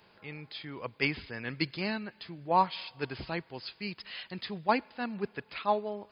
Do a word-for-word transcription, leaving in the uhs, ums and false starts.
into a basin and began to wash the disciples' feet and to wipe them with the towel